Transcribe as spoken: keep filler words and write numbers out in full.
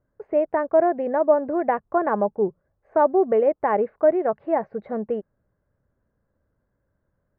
ସେ ତାଙ୍କର ଦୀନବନ୍ଧୁ ଡାକ ନାମକୁ ସବୁବେଳେ ତାରିଫ କରି ରଖି ଆସୁଛନ୍ତି।